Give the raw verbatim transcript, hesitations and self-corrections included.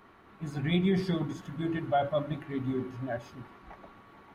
is a radio show distributed by Public Radio International.